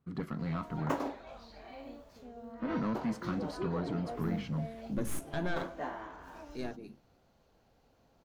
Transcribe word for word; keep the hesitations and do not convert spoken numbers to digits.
differently afterwards. I don't know if these kinds of stories are inspirational. بس أنا يعني